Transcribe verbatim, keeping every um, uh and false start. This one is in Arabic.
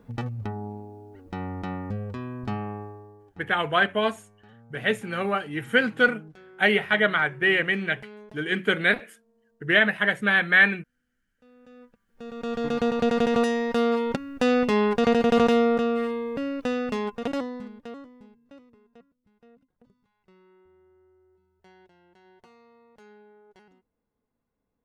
بتاع الباي باس، بحيث ان هو يفلتر اي حاجه معديه منك للانترنت، بيعمل حاجه اسمها مان.